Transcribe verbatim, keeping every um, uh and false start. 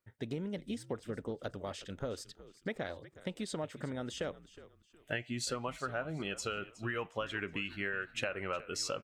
the gaming and esports vertical at the Washington Post. Mikhail, thank you so much for coming on the show. Thank you so much for having me. It's a real pleasure to be here chatting about this subject.